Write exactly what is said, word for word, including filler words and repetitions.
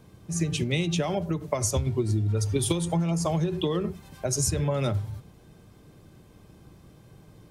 Recentemente, há uma preocupação, inclusive, das pessoas com relação ao retorno. Essa semana,